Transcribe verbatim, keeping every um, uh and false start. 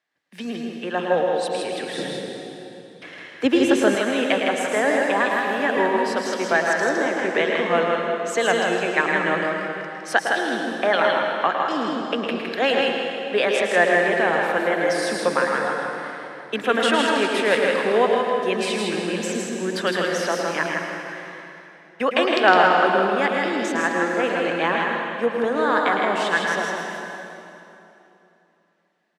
Vin eller hård spiritus. Det viser sig nemlig, at der stadig er flere unge, som slipper afsted med at købe alkohol, selvom de ikke er gamle nok. Så én alder og én enkelt regel vil altså gøre det lettere for landets supermarkeder. Informationsdirektør i Coop, Jens Juel Nielsen, udtrykker det sådan her. Jo enklere og jo mere ensartede reglerne er, jo bedre er vores chancer